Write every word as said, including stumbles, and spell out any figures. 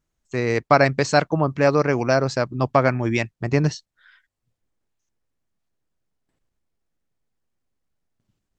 este, para empezar como empleado regular, o sea, no pagan muy bien, ¿me entiendes?